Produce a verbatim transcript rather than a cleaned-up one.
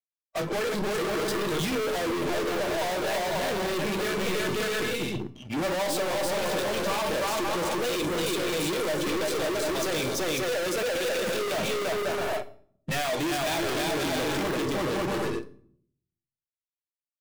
According to you, you have also appointed prophets to proclaim concerning you as you saying, saying, now these matters are recorded.